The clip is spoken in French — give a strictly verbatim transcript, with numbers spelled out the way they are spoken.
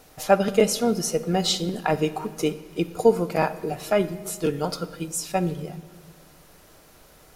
La fabrication de cette machine avait coûté et provoqua la faillite de l'entreprise familiale.